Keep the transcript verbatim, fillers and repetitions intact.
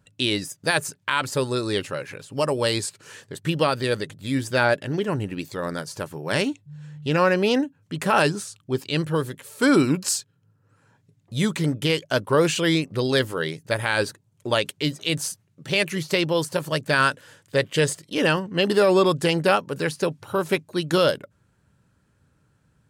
is that's absolutely atrocious. What a waste. There's people out there that could use that, and we don't need to be throwing that stuff away. You know what I mean? Because with Imperfect Foods, you can get a grocery delivery that has, like, it's, it's pantry staples, stuff like that, that just, you know, maybe they're a little dinged up, but they're still perfectly good.